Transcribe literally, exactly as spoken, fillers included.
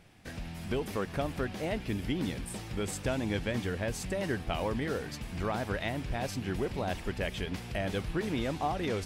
Built for comfort and convenience, the stunning Avenger has standard power mirrors, driver and passenger whiplash protection, and a premium audio